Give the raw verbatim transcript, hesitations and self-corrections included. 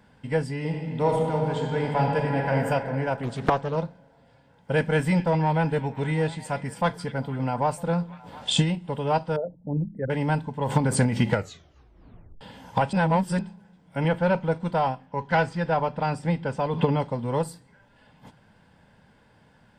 Ghezii, două sute optzeci și doi infanterii mecanizați Unirea Principatelor, reprezintă un moment de bucurie și satisfacție pentru dumneavoastră și, totodată, un eveniment cu profundă semnificație. Acest moment îmi oferă plăcuta ocazie de a vă transmite salutul meu călduros